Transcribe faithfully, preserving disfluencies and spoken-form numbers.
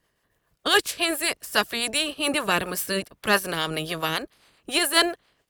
أچھ ہٕنٛزِ سفیدی ہٕنٛدِ ورمہٕ سۭتۍ پرزناونہٕ یِوان یہِ زن